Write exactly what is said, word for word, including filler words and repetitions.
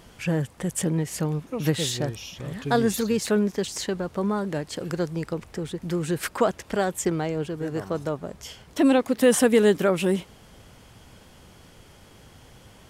że te ceny są wyższe. wyższe ale z drugiej strony też trzeba pomagać ogrodnikom, którzy duży wkład pracy mają, żeby ja wyhodować. W tym roku to jest o wiele drożej.